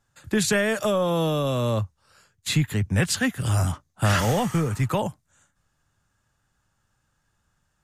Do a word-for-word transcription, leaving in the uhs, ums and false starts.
Det sagde, øh... Tigrit Natrik har, har overhørt i går.